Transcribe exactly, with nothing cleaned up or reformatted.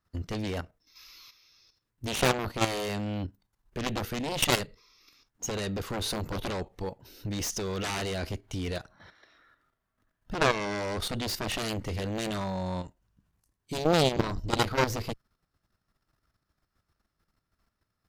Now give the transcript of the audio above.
e via. Diciamo che mh, periodo felice sarebbe forse un po' troppo, visto l'aria che tira, però soddisfacente che almeno il minimo delle cose che